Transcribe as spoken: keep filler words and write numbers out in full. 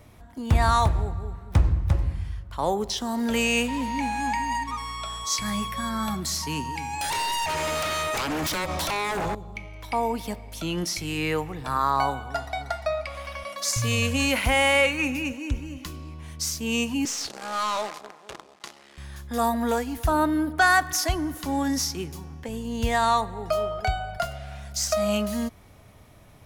又逃進了世間事，混着滔滔一片潮流，是喜是愁，浪裏分不清歡笑悲憂。